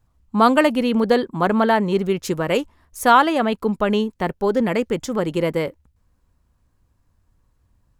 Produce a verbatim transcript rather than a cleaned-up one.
மங்களகிரி முதல் மர்மலா நீர்வீழ்ச்சி வரை சாலை அமைக்கும் பணி தற்போது நடைபெற்று வருகிறது.